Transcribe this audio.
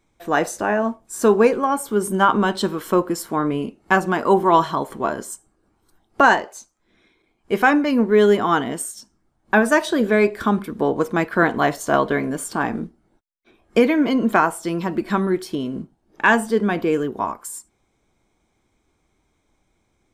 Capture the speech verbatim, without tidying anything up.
lifestyle, so weight loss was not much of a focus for me as my overall health was. But if I'm being really honest, I was actually very comfortable with my current lifestyle during this time. Intermittent fasting had become routine, as did my daily walks.